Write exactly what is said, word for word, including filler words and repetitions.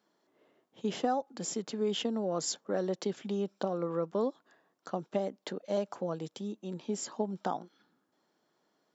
He felt the situation was relatively tolerable compared to air quality in his hometown.